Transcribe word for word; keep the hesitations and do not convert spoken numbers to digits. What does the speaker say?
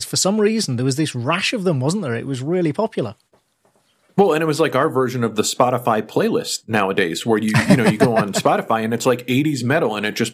for some reason, there was this rash of them, wasn't there? It was really popular. Well, and it was like our version of the Spotify playlist nowadays, where you you know you go on Spotify and it's like eighties metal, and it just